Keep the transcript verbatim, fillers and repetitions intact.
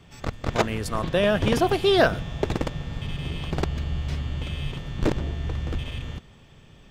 Bonnie is not there. He is over here!